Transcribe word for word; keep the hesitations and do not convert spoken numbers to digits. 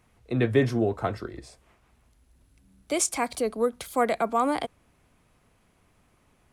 individual countries. This tactic worked for the Obama